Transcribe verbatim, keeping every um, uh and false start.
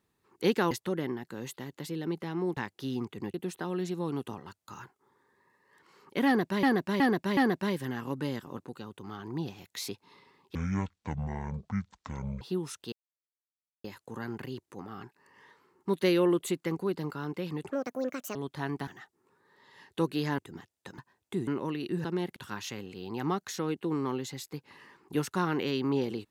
Eikä ole todennäköistä, että sillä mitään muuta kiintynytystä olisi voinut ollakaan. Eräänä päivänä, päivänä, päivänä, päivänä Robert on pukeutumaan mieheksi ja jättämään pitkän hiuskiehkuran riippumaan, mutta ei ollut sitten kuitenkaan tehnyt muuta kuin katsellut häntä. Toki hätymättömä tyyn oli yhä merkki Rachelliin ja maksoi tunnollisesti, joskaan ei mieli